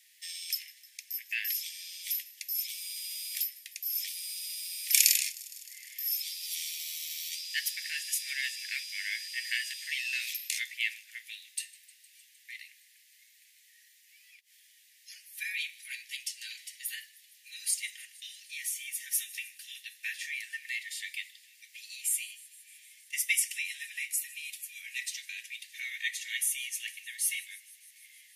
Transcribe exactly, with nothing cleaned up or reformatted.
like that. That's because this motor is an outboarder and has a pretty low R P M per volt rating. One very important thing to note is that most, if not all, E S Cs have something called the Battery Eliminator Circuit, or B E C. This basically eliminates the need for an extra battery to power extra I Cs like in the receiver.